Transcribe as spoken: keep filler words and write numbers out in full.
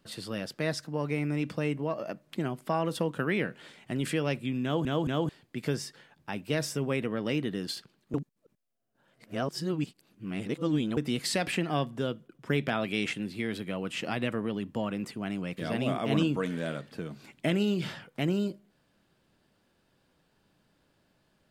his last basketball game that he played, well, you know, followed his whole career. And you feel like you know, no, no, because I guess the way to relate it is, with the exception of the rape allegations years ago, which I never really bought into anyway. Yeah, any, I want to bring that up too. Any, any